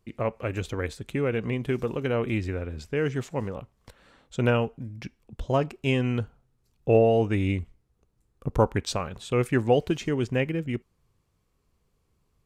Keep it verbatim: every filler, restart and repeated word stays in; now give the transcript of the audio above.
oh, I just erased the Q. I didn't mean to, but look at how easy that is. There's your formula. So now plug in all the appropriate signs. So if your voltage here was negative, you